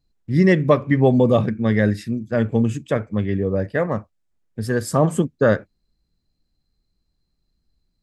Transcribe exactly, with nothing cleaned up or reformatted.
Yine bir bak bir bomba daha aklıma geldi. Şimdi yani konuştukça aklıma geliyor belki ama mesela Samsung'da